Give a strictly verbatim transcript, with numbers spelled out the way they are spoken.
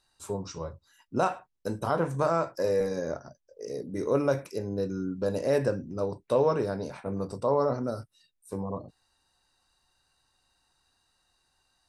فهم شويه. لا انت عارف بقى، آه، آه، بيقول لك ان البني ادم لو اتطور، يعني احنا بنتطور احنا في مرحله.